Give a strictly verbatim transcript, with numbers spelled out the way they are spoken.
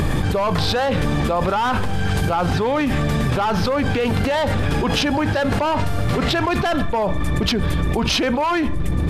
Dobrze, dobra. Gazuj, gazuj, pięknie. Utrzymuj tempo, utrzymuj tempo. Uczy, utrzymuj.